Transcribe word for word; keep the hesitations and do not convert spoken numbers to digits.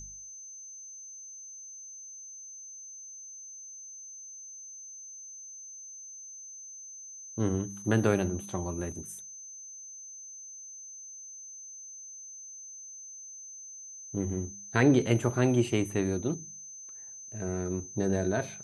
Hı hı. Ben de oynadım Stronghold Legends. Hı hı. Hangi en çok hangi şeyi seviyordun? Ee, ne derler?